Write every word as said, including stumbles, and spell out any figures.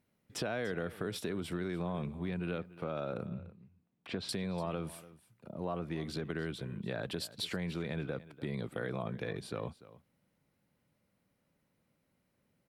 Tired. Our first day was really long. We ended up uh, just seeing a lot of a lot of the exhibitors, and yeah, just strangely ended up being a very long day. So